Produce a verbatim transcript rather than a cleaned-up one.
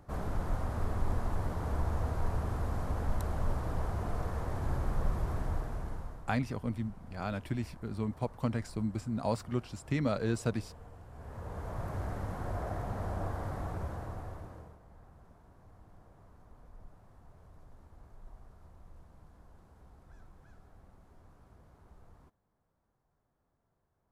Eigentlich auch irgendwie, ja, natürlich so im Pop-Kontext so ein bisschen ein ausgelutschtes Thema ist, hatte ich